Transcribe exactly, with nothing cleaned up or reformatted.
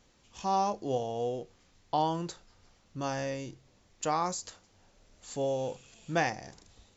How aren't my just for me?